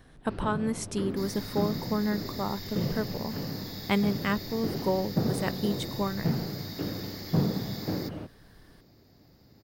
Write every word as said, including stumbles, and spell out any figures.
Upon the steed was a four-cornered cloth of purple, and an apple of gold was at each corner.